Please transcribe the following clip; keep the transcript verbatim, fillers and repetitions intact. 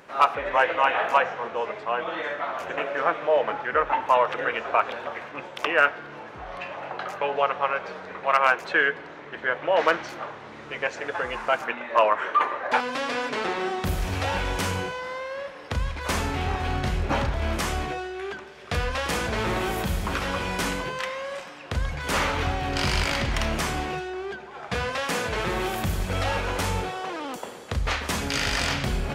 Happens like nice bicycles all the time. And if you have moments, you don't have power to bring it back. Here, go one hundred, one hundred two. If you have moments, you can still bring it back with the power.